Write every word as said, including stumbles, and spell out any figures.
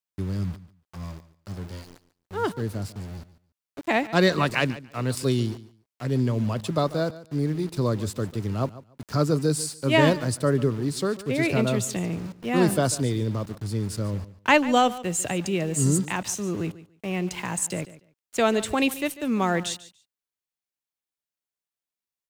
U M um, the other day. It was oh. very fascinating. Okay. I didn't like. I honestly, I didn't know much about that community till I just started digging up. Because of this event, yeah. I started doing research, which very is kind interesting. Of yeah. really fascinating about the cuisine. So I love this idea. This mm-hmm. is absolutely fantastic. So on the twenty-fifth of March,